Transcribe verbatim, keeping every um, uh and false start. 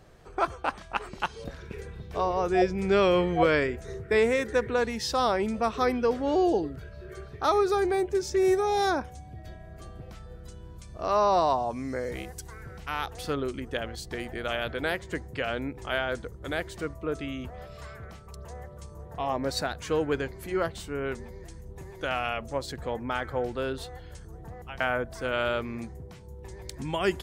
Oh, there's no way. They hid the bloody sign behind the wall. How was I meant to see that? Oh, mate. Absolutely devastated. I had an extra gun. I had an extra bloody armor satchel with a few extra, uh, what's it called, mag holders. I had um, my